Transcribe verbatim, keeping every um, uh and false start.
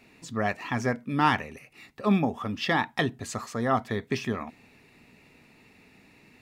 براد هازارد ماريلي تأمو خمشة ألف شخصيات بشلون